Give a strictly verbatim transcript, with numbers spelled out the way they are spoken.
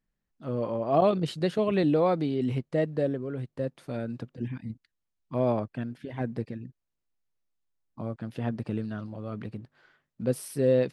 اه اه اه، مش ده شغل اللي هو بي... الهتات ده اللي بيقولوا هتات فانت بتلحق ايه؟ اه كان في حد كلم اه كان في حد كلمني عن الموضوع قبل كده. بس